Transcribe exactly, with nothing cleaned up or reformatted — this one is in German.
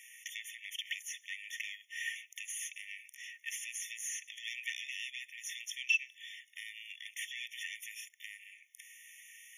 trotzdem auf den Platz zu bringen. Ich glaube, das ähm, ist das, was, woran wir alle arbeiten, was wir uns wünschen. Ähm, und Flo hat mich einfach ähm,